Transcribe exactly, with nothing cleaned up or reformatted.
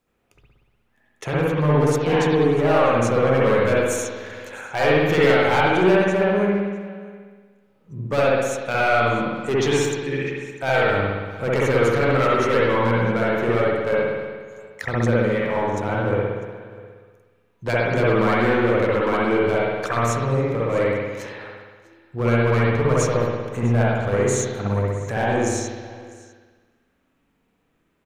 Ten of them are whispered to a yell, and so anyway, that's, I didn't figure out how to do that exactly, but um, it just, it, I don't know, like I said, it was kind of an arbitrary moment, and I feel like that comes at me all the time, but that, that reminder, like I'm reminded of that constantly, but like, when I, when I put myself in that place, I'm like, that is,